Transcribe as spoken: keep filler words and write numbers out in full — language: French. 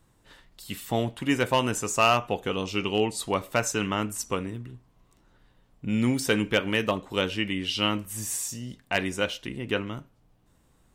qui font tous les efforts nécessaires pour que leur jeu de rôle soit facilement disponible. Nous, ça nous permet d'encourager les gens d'ici à les acheter également.